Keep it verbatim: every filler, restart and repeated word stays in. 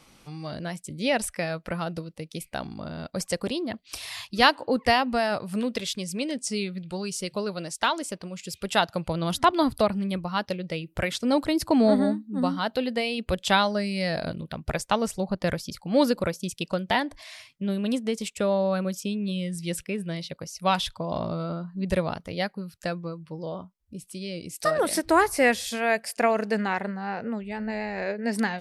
Настя Діярська, пригадувати якісь там ось це коріння. Як у тебе внутрішні зміни ці відбулися і коли вони сталися? Тому що з початком повномасштабного вторгнення багато людей прийшли на українську мову, uh-huh, uh-huh. багато людей почали, ну там, перестали слухати російську музику, російський контент. Ну і мені здається, що емоційні зв'язки, знаєш, якось важко відривати. Як в тебе було із цією історією? Та, ну, ситуація ж екстраординарна. Ну, я не, не знаю,